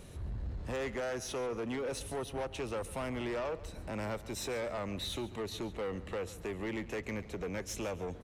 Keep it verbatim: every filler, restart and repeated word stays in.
Hey guys, so the new S-Force watches are finally out, and I have to say I'm super, super impressed. They've really taken it to the next level.